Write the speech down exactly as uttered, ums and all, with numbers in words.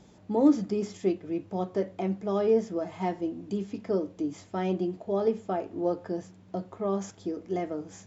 Most district reported employers were having difficulties finding qualified workers across skill levels